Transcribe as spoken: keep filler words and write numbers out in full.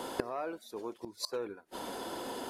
L'amiral se retrouve seul.